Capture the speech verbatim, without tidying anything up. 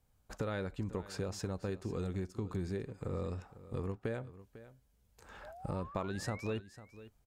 která je takým proxy asi na tady tu energetickou krizi v Evropě. Pár lidí se na to tady